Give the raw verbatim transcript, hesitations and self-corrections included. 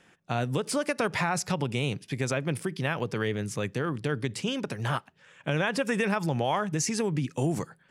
Uh, let's look at their past couple games, because I've been freaking out with the Ravens. Like they're they're a good team, but they're not. And imagine if they didn't have Lamar, this season would be over.